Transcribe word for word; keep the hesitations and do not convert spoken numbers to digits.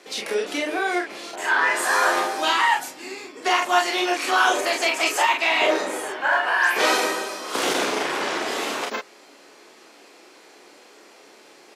She could get hurt. Time's up. What? That wasn't even close to sixty seconds! Bye-bye.